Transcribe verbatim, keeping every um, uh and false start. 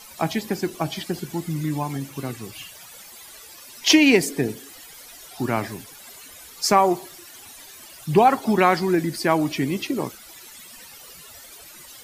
Aceștia se, aceștia se pot numi oameni curajoși. Ce este curajul? Sau doar curajul le lipsea ucenicilor?